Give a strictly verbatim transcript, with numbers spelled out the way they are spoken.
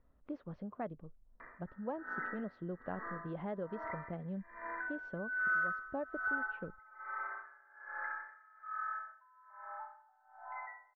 This was incredible, but when Citrinus looked at the head of his companion, he saw it was perfectly true.